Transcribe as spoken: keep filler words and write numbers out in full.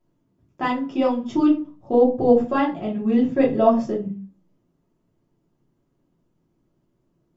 Tan Keong Choon, Ho Poh Fun and Wilfed Lawson